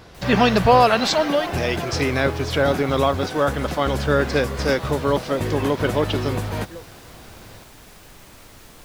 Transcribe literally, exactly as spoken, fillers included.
behind the ball, and it's unlikely. Yeah, you can see now Fitzgerald doing a lot of his work in the final third to, to cover up, double up at Hutchinson.